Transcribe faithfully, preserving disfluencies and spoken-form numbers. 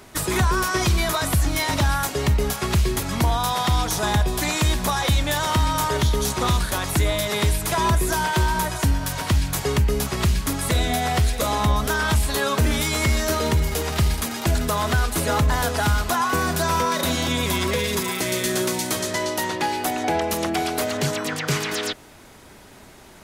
Крайнего снега, может, ты поймешь, что хотели сказать те, кто нас любил, кто нам все это